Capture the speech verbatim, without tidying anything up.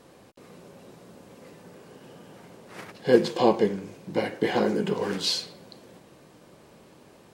Heads popping back behind the doors.